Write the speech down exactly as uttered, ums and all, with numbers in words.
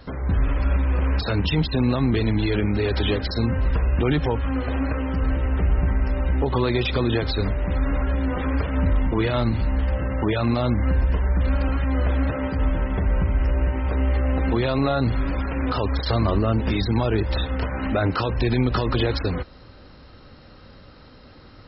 Sen kimsin lan benim yerimde yatacaksın? Lollipop. Okula geç kalacaksın. Uyan. Uyan lan. Uyan lan. Kalksana lan İzmarit. Ben kalk dedim mi kalkacaksın.